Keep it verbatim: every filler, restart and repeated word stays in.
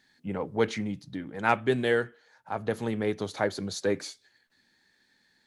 you know, what you need to do. And I've been there. I've definitely made those types of mistakes.